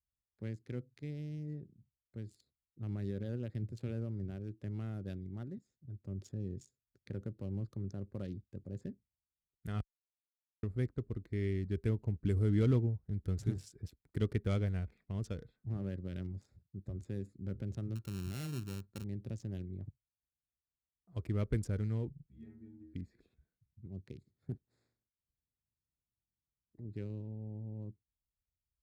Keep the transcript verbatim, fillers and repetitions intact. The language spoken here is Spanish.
Pues creo que, pues la mayoría de la gente suele dominar el tema de animales, entonces creo que podemos comenzar por ahí, ¿te parece? Ah, perfecto, porque yo tengo complejo de biólogo, entonces es- creo que te va a ganar. Vamos a ver. A ver, veremos. Entonces, ve pensando en tu animal y yo por mientras en el mío. Aquí va a pensar uno bien, bien difícil. Ok. Yo